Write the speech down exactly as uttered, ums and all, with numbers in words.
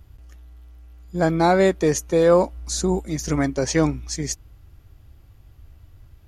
La nave testeó su instrumentación, sistemas de navegación y comunicaciones.